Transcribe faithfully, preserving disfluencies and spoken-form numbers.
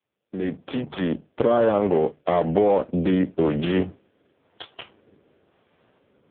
n'etiti triangle abụọ dị oji.